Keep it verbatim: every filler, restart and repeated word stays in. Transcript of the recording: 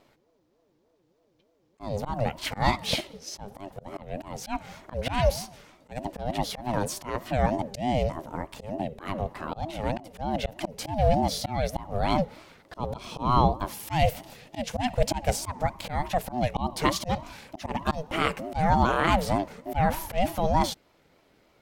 It's more like trash, so think about it. Also, I'm James. I'm the Village Servant staff here and the Dean of Arcambay Bible College, and I'm the Village of continuing the series that we're in called the Hall of Faith. Each week we take a separate character from the Old Testament and try to unpack their lives and their faithfulness.